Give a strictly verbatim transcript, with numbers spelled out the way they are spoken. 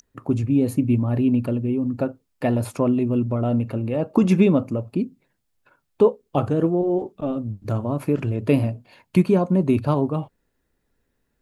कुछ भी ऐसी बीमारी निकल गई, उनका कोलेस्ट्रॉल लेवल बड़ा निकल गया, कुछ भी मतलब कि, तो अगर वो अ, दवा फिर लेते हैं, क्योंकि आपने देखा होगा